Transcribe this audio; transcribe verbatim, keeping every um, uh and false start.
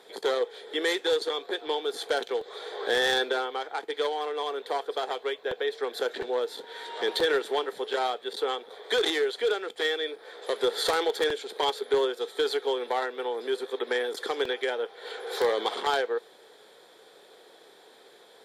So you made those um, pit moments special, and um, I, I could go on and on and talk about how great that bass drum section was. And tenors, wonderful job. Just um, good ears, good understanding of the simultaneous responsibilities of physical, environmental, and musical demands coming together for a high